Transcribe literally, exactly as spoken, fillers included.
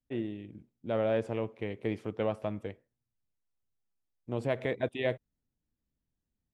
y la verdad es algo que, que disfruté bastante. No sé a qué, a ti, a-